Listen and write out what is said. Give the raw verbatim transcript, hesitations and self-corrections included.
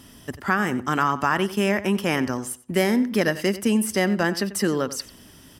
with Prime on all body care and candles. Then get a fifteen-stem bunch of tulips